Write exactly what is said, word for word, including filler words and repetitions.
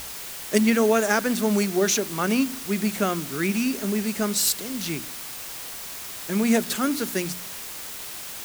And you know what happens when we worship money? We become greedy and we become stingy. And we have tons of things.